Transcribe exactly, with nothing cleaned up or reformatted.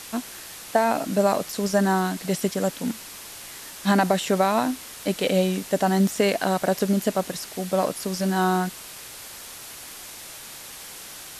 ta byla odsouzena k deseti letům. Hana Bašová, a ká a teta Nancy a pracovnice paprsku, byla odsouzena